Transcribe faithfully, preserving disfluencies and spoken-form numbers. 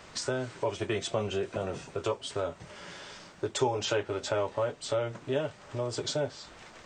It's there. Obviously being spongy, it kind of adopts the, the torn shape of the tailpipe, so yeah, another success.